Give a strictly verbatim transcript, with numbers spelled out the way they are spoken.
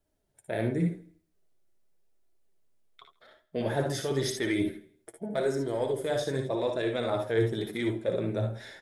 فاهمني؟ ومحدش راضي يشتريه. هما لازم يقعدوا فيه عشان يطلعوا تقريبا العفاريت اللي فيه والكلام ده.